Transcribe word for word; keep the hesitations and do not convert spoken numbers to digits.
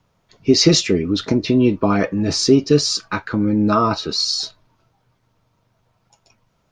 His history was continued by Nicetas Achaemenatus.